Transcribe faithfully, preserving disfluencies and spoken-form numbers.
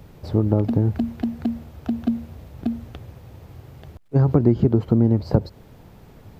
Password डालते हैं। यहाँ पर देखिए दोस्तों मैंने सब